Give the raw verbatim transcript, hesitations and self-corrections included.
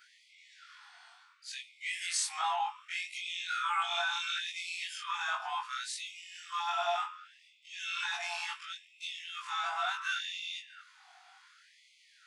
اسم ربك الأعلى خلق فسوى الذي قدر فهدى